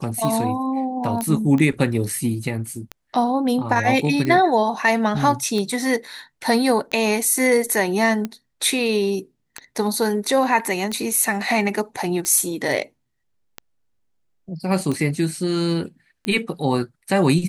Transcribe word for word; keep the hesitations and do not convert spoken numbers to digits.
关系，所以导哦，致忽略朋友 C 这样子哦，明白。啊。然后过后诶，朋友那我还蛮好嗯奇，就是朋友 A 是怎样去，怎么说呢？就他怎样去伤害那个朋友 C 的？诶，他首先就是因为我在我印